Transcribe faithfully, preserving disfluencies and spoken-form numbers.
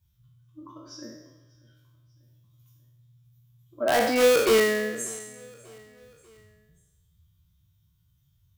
A little closer. What I do is